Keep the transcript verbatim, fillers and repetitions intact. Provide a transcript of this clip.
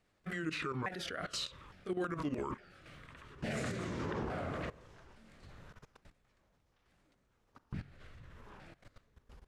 I'm here to share my distress, the word of the Lord.